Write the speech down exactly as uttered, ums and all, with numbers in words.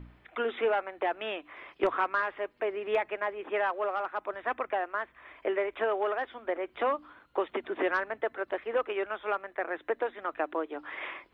exclusivamente a mí. Yo jamás pediría que nadie hiciera huelga a la japonesa, porque además el derecho de huelga es un derecho constitucionalmente protegido que yo no solamente respeto, sino que apoyo.